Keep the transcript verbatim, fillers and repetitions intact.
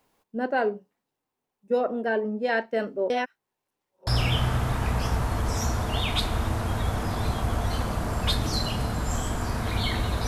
natal joɗngal ji'aten ɗo